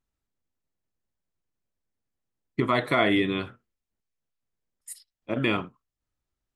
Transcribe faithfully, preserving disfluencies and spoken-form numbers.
que vai cair, né? É mesmo.